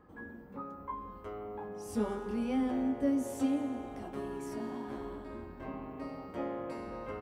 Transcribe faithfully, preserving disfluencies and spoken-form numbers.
sonriente sin camisa.